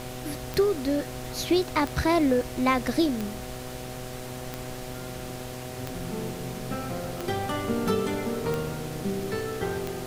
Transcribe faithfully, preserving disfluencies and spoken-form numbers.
tout de suite après le, la Grimm.